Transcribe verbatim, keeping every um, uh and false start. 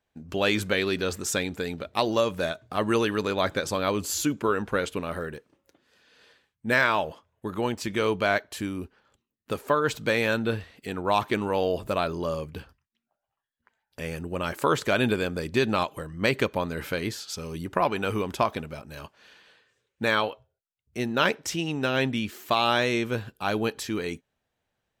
Blaze Bayley does the same thing, but I love that. I really, really like that song. I was super impressed when I heard it. Now, we're going to go back to the first band in rock and roll that I loved. And when I first got into them, they did not wear makeup on their face, so you probably know who I'm talking about now. Now, in nineteen ninety-five, I went to a